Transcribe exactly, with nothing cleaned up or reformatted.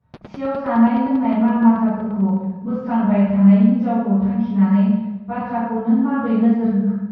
सियाव जानाय लोंनाय मा जाफोरखौ बोस्रांबाय थानाय हिनजावखौ थांखिनानै बाथ्राखौ नों माबोरै नोजोर